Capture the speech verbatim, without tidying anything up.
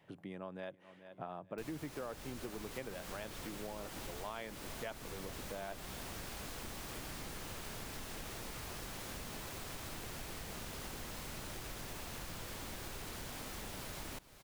being on that. Uh, but I do think there are teams that would look into that. Rams do one. I think the Lions would definitely look at that.